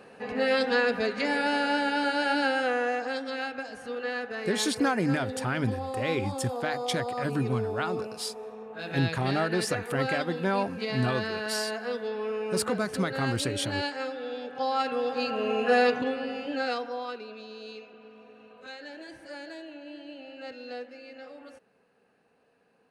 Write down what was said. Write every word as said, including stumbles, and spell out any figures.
There's just not enough time in the day to fact-check everyone around us. And con artists like Frank Abagnale know this. Let's go back to my conversation.